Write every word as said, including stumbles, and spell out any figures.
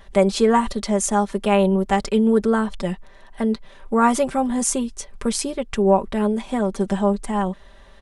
Then she laughed at herself again with that inward laughter, and, rising from her seat, proceeded to walk down the hill to the hotel.